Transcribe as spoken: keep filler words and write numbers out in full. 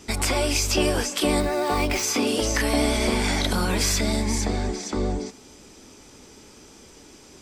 I taste you again like a secret or a sin.